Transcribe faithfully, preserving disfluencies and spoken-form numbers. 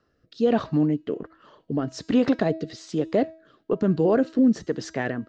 keurig monitor om aanspreeklikheid te verseker, openbare fondse te beskerm